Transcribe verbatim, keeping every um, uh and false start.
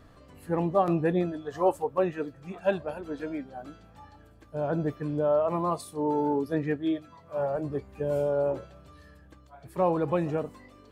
في رمضان دنين الجوافه وبنجر كثير هلبة هلبة جميل يعني. عندك الاناناس وزنجبيل، عندك فراوله بنجر.